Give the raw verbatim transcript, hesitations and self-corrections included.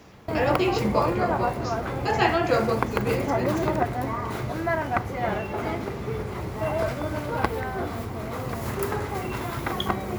I don't think she bought Dropbox. Because I know Dropbox is a bit expensive. 엄마랑 같이 알았지?